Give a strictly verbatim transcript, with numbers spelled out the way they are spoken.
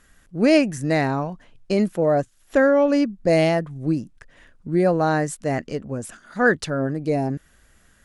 Wiggs, now in for a thoroughly bad week, realized that it was her turn again.